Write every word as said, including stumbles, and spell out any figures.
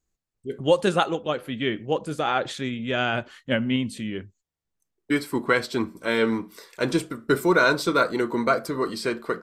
Yep. What does that look like for you? What does that actually uh, you know, mean to you? Beautiful question. Um, and just b- before I answer that, you know, going back to what you said quick